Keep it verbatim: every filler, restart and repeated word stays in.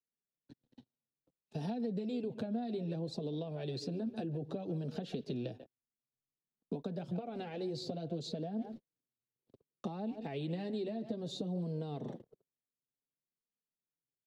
فهذا دليل كمال له صلى الله عليه وسلم، البكاء من خشية الله. وقد أخبرنا عليه الصلاة والسلام قال: عينان لا تمسهم النار،